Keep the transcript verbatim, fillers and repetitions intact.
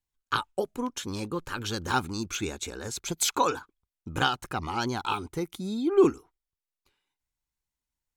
a oprócz niego także dawni przyjaciele z przedszkola. Brat Kamania, Antek i Lulu.